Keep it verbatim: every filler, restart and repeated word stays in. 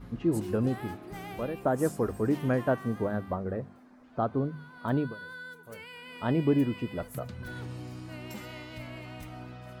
तुमची उड्डमेथी बरे ताजे फडफडीत मेळटात न्ही गोंयांत बांगडे, तातूंत आनी बरें हय आनी बरी रुचीक लागता.